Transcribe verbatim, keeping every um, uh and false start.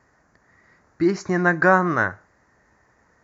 песня ноггано